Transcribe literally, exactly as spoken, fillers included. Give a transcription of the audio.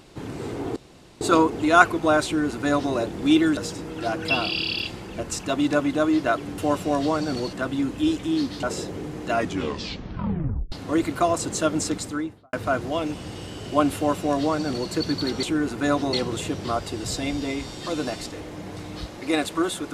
So the Aqua Blaster is available at weeders dot com. That's w w w dot four four one and W E E S Digest. Or you can call us at seven six three, five five one, one four four one and we'll typically be sure is available able to ship them out to you the same day or the next day. Again, it's Bruce with the